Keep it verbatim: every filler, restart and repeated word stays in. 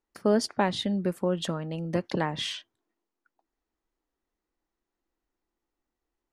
first passion before joining The Clash.